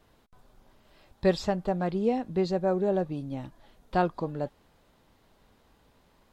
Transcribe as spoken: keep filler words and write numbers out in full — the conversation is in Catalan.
Per Santa Maria, vés a veure la vinya, tal com la